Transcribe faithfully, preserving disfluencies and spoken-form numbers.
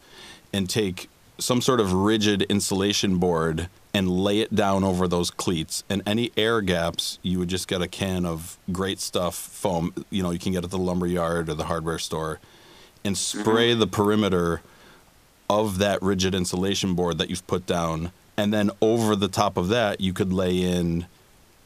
and take some sort of rigid insulation board and lay it down over those cleats. And any air gaps, you would just get a can of Great Stuff foam, you know, you can get at the lumber yard or the hardware store, and spray mm-hmm. the perimeter of that rigid insulation board that you've put down. And then over the top of that, you could lay in